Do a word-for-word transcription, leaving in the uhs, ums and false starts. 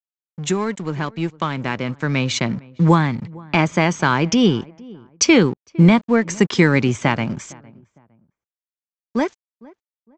George will help you find that information. one. S S I D. two. Network security settings. Let's